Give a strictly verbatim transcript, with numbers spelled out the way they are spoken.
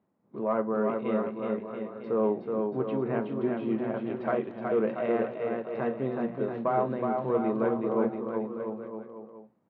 library, library in, in, in. So, so what you would have to do is you'd have to type, go to add, add, type in the file name for the electrical